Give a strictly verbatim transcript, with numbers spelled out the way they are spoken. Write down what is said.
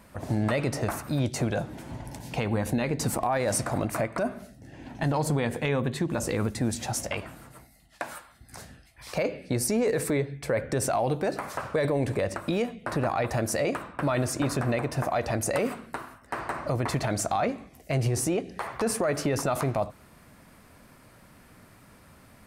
negative e to the, okay, we have negative I as a common factor, and also we have a over two plus a over two is just a. Okay, you see if we drag this out a bit, we are going to get e to the I times a minus e to the negative I times a over two times I, and you see this right here is nothing but